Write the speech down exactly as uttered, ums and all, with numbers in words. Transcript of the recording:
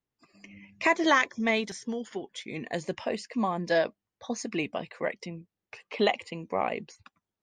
Cadillac made a small fortune as the post commander, possibly by collecting bribes.